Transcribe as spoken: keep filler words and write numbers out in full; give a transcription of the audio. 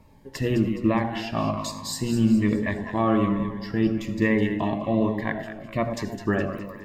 Tailed black sharks seen in the aquarium trade today are all cap captive bred.